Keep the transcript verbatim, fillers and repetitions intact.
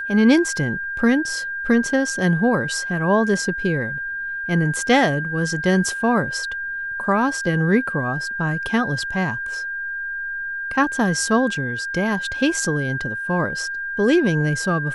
In an instant, prince, princess, and horse had all disappeared, and instead was a dense forest, crossed and recrossed by countless paths. Kotzai's soldiers dashed hastily into the forest, believing they saw before